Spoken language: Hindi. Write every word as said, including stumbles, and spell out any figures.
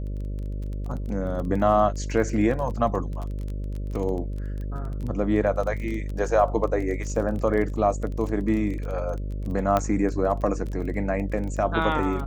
बिना स्ट्रेस लिए मैं उतना पढ़ूंगा। तो हाँ मतलब ये रहता था कि जैसे आपको पता ही है कि सेवेंथ और एट्थ क्लास तक तो फिर भी अ, बिना सीरियस हुए आप पढ़ सकते हो, लेकिन नाइन टेंथ से आपको पता ही है हाँ